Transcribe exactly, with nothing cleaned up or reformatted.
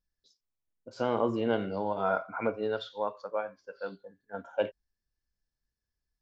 بس انا قصدي هنا ان هو محمد هنيدي نفسه هو اكثر واحد استفاد. يعني انا تخيل